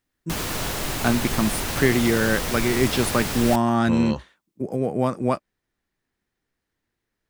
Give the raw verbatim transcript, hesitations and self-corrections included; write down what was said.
and becomes prettier. Like it's just like one, oh. one, one.